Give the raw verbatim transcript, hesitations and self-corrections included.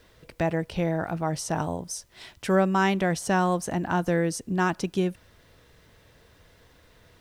take better care of ourselves, to remind ourselves and others not to give